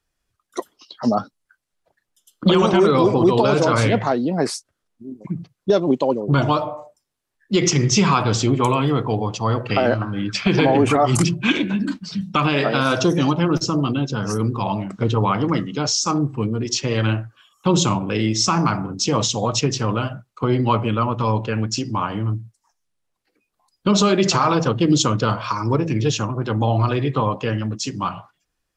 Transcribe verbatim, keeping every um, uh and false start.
係嘛？因為我聽到個報道咧，就係前一排已經係，因為會多咗。唔係我疫情之下就少咗啦，因為個個坐喺屋企啊，你即係冇錯。但係誒，最近我聽到新聞咧，就係佢咁講嘅，佢就話因為而家新款嗰啲車咧，通常你閂埋門之後鎖車之後咧，佢外邊兩個倒後鏡會接埋噶嘛。咁所以啲賊咧就基本上就行嗰啲停車場，佢就望下你啲倒後鏡有冇接埋。